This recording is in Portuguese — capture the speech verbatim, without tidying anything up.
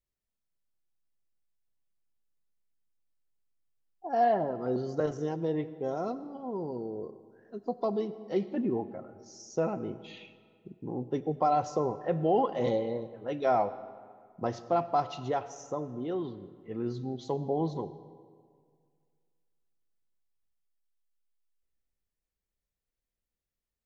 É, mas os desenhos americanos é totalmente é inferior, cara. Sinceramente. Não tem comparação. É bom, é legal. Mas pra parte de ação mesmo, eles não são bons, não.